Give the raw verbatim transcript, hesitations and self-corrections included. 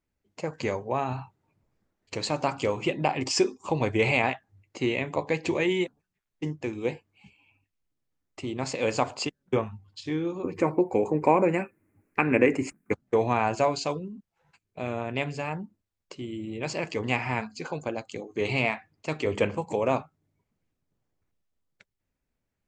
Theo kiểu, a, kiểu, sao ta, kiểu, hiện đại lịch sự, không phải vỉa hè ấy, thì em có cái chuỗi Sinh Từ ấy, thì nó sẽ ở dọc trên đường, chứ trong phố cổ không có đâu nhá. Ăn ở đấy thì kiểu điều hòa, rau sống, ờ, nem rán, thì nó sẽ là kiểu nhà hàng chứ không phải là kiểu vỉa hè theo kiểu chuẩn phố cổ đâu.